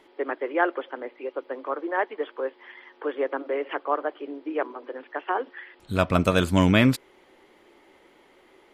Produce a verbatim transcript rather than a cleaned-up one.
de material pues, també estigui tot ben coordinat i després pues, ja també s'acorda quin dia munten els casals. La planta dels monuments